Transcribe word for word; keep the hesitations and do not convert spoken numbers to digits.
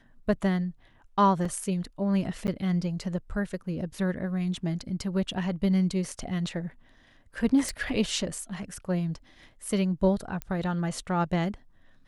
But then, all this seemed only a fit ending to the perfectly absurd arrangement into which I had been induced to enter. "Goodness gracious!" I exclaimed, sitting bolt upright on my straw bed.